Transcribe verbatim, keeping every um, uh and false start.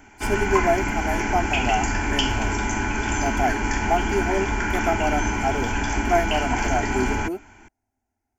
सोलिबोबाय थानाय पान्नाआ मेन हल, नाथाय माल्टी हल केटामारान आरो ट्राइमारानफोरा बयजोंबो